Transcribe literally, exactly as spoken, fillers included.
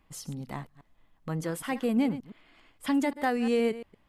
습니다. 먼저 사계는 상자 따위에